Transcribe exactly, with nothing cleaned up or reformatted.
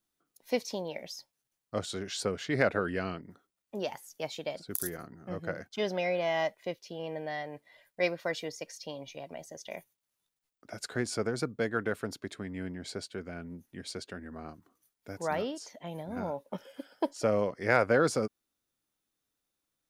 fifteen years. Oh, so, so she had her young. Yes. Yes, she did. Super young. Mm-hmm. Okay. She was married at fifteen, and then right before she was sixteen, she had my sister. That's crazy. So there's a bigger difference between you and your sister than your sister and your mom. That's right. Nuts. I know. Yeah. So yeah, there's a